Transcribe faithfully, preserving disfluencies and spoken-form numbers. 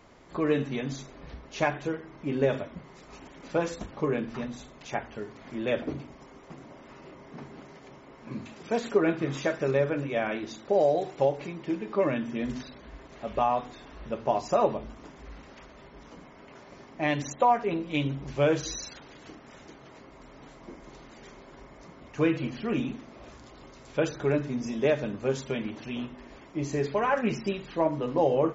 Corinthians chapter eleven. First Corinthians chapter eleven. First Corinthians chapter eleven, yeah, is Paul talking to the Corinthians about the Passover. And starting in verse twenty-three, First Corinthians eleven, verse twenty-three, he says, "For I received from the Lord